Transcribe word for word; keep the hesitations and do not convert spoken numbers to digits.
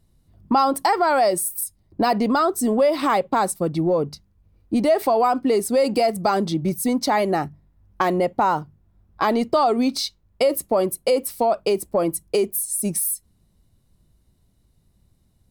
Mount Everest na the mountain wey high pass for the world. E dey for one place wey get boundary between China and Nepal, and e tall reach eight point eight four eight point eight six